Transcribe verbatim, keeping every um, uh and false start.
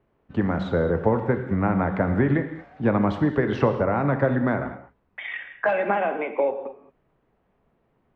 Δική μας ρεπόρτερ, την Άννα Κανδύλη, για να μας πει περισσότερα. Άννα, καλημέρα. Καλημέρα, Νίκο.